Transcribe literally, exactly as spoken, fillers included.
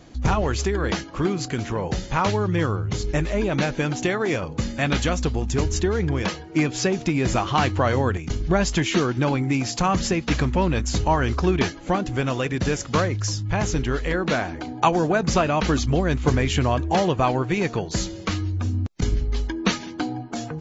power steering, cruise control, power mirrors, an A M F M stereo, an adjustable tilt steering wheel. If safety is a high priority, rest assured knowing these top safety components are included: front ventilated disc brakes, passenger airbag. Our website offers more information on all of our vehicles.